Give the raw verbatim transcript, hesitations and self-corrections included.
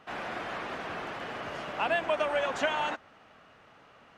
And in with a real chance.